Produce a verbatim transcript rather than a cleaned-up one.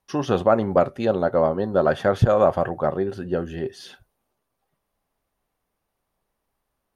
Els recursos es van invertir en l'acabament de la xarxa de ferrocarrils lleugers.